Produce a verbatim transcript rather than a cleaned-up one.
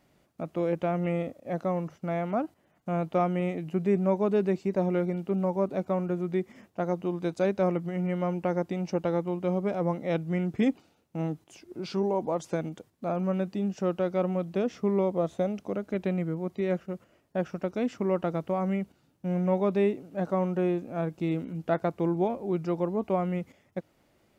তো এটা আমি অ্যাকাউন্ট নাই আমার। তো আমি যদি নগদে দেখি তাহলে কিন্তু নগদ অ্যাকাউন্টে যদি টাকা তুলতে চাই তাহলে মিনিমাম টাকা তিনশো টাকা তুলতে হবে এবং অ্যাডমিন ফি ষোলো পার্সেন্ট, তার মানে তিনশো টাকার মধ্যে ষোলো পার্সেন্ট করে কেটে নিবে, প্রতি একশো একশো টাকায় ষোলো টাকা। তো আমি নগদেই অ্যাকাউন্টে আর কি টাকা তুলবো, উইথড্র করব। তো আমি